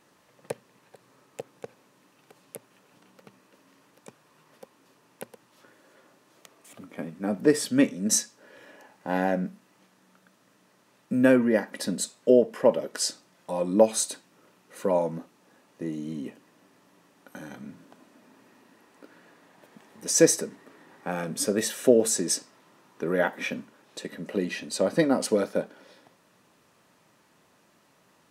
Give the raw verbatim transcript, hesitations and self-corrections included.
Okay, now this means um, no reactants or products are lost from the um, the system, um, so this forces the reaction to completion. So I think that's worth a